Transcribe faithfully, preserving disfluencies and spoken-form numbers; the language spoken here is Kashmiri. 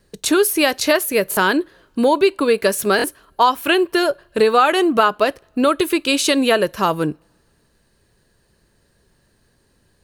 چھُس یا چھَس یژھان موبی کُوِکس منٛز آفرَن تہٕ ریوارڑَن باپتھ نوٹفکیشن یَلہٕ تھاوُن۔